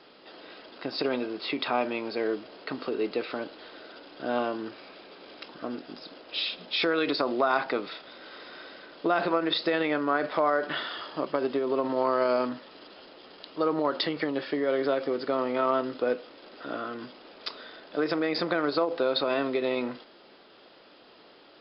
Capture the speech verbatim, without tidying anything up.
considering that the two timings are completely different. Um, um, surely just a lack of lack of understanding on my part. I'll probably do a little more um, a little more tinkering to figure out exactly what's going on, but um, at least I'm getting some kind of result though, so I am getting